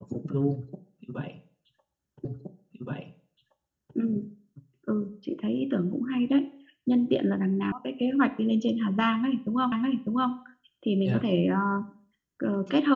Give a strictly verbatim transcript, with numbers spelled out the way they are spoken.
cũng luôn như vậy như vậy. Ừ. ừ chị thấy ý tưởng cũng hay đấy. Nhân tiện là đằng nào cái kế hoạch đi lên trên Hà Giang ấy đúng không ấy đúng không thì mình yeah. có thể uh, uh, kết hợp